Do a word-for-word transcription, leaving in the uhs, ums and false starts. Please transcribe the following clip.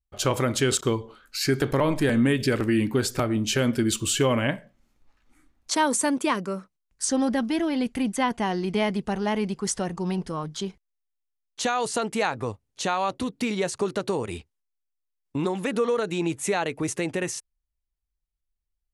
Ciao Francesco, siete pronti a immergervi in questa vincente discussione? Ciao Santiago, sono davvero elettrizzata all'idea di parlare di questo argomento oggi. Ciao Santiago, ciao a tutti gli ascoltatori. Non vedo l'ora di iniziare questa interessante